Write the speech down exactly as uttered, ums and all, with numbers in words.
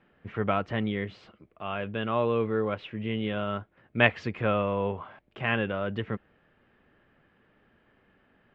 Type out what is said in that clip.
for about ten years. Uh, I've been all over West Virginia, Mexico, Canada, different